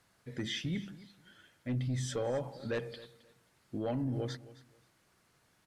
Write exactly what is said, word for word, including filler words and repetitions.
the sheep, and he saw that one was